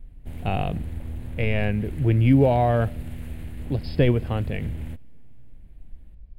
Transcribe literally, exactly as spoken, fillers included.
Um, and when you are, let's stay with hunting.